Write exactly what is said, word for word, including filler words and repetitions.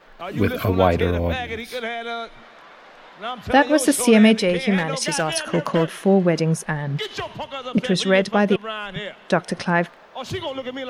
with a wider audience. That was the C M A J Humanities article called Four Weddings And. It was read by the Doctor Clive